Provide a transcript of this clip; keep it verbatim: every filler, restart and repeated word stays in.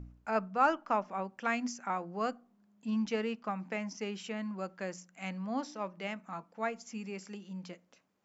A bulk of our clients are work injury compensation workers, and most of them are quite seriously injured.